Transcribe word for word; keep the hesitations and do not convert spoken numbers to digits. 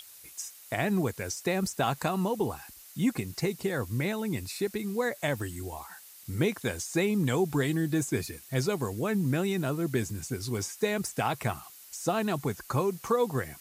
And with the Stamps dot com mobile app, you can take care of mailing and shipping wherever you are. Make the same no-brainer decision as over one million other businesses with Stamps dot com. Sign up with code PROGRAM